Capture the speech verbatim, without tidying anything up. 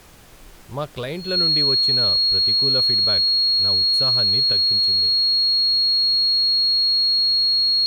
మా క్లయింట్ల నుండి వచ్చిన ప్రతికూల ఫీడ్బ్యాక్ నా ఉత్సాహాన్ని తగ్గించింది.